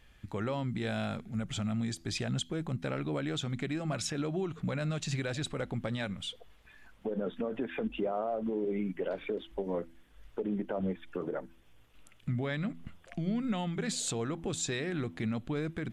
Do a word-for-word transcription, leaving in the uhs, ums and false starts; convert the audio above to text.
Colombia, una persona muy especial, nos puede contar algo valioso. Mi querido Marcelo Bulc, buenas noches y gracias por acompañarnos. Buenas noches, Santiago, y gracias por, por invitarme a este programa. Bueno, un hombre solo posee lo que no puede perder.